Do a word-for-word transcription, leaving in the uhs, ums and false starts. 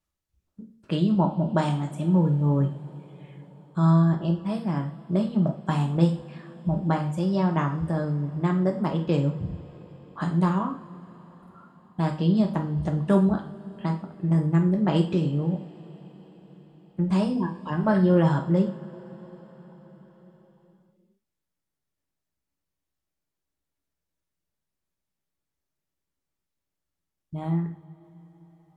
Kiểu như một một bàn là sẽ mười người. Ờ, em thấy là nếu như một bàn đi, một bàn sẽ dao động từ năm đến bảy triệu khoảng đó, là kiểu như tầm tầm trung á, là từ năm đến bảy triệu. Anh thấy là khoảng bao nhiêu là hợp lý? Dạ.